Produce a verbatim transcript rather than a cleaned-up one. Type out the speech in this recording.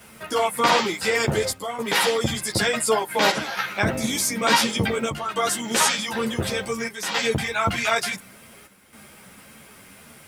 Off on me, yeah, bitch, burn me before you use the chainsaw for me. After you see my G, you win up, I we will see you when you can't believe it's me again. I'll be I G.